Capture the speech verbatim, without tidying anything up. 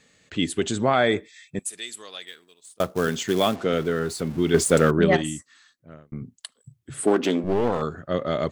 piece, which is why in today's world I get a little stuck where in Sri Lanka there are some Buddhists that are really yes. um, forging war uh,